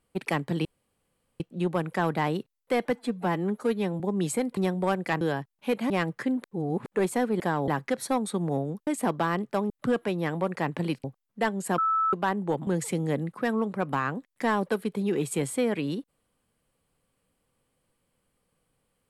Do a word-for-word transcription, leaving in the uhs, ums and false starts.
การผลิตอยู่บ่อนเก่าใดแต่ปัจจุบันก็ยังบ่มีเส้นยังบ่อนการเพื่อเฮ็ดให้ยางขึ้นผูโดยใช้เวลาเก่าหลักเกือบสองชั่วโมงให้ชาวบ้านต้องเพื่อไปยังบ่อนการผลิตดังชาวบ้านบวมเมืองเสียงเงินแขวงลงพระบางกล่าวต่อวิทยุเอเชียเสรี